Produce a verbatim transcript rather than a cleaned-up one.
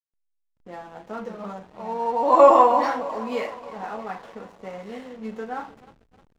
Yeah, I don't want to go. Oh, then a bit like oh my clothes there then you don't know